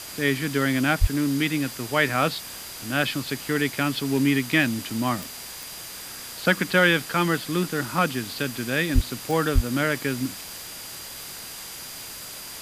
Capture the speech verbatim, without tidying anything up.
Asia during an afternoon meeting at the White House. The National Security Council will meet again tomorrow. Secretary of Commerce Luther Hodges said today, in support of America's